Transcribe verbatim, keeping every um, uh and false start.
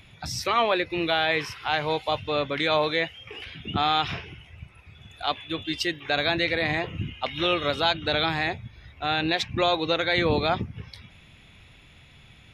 अस्सलाम वालेकुम guys, I hope आप बढ़िया होगे। आप जो पीछे दरगाह देख रहे हैं अब्दुल रज़ाक दरगाह है। नेक्स्ट ब्लॉग उधर का ही होगा।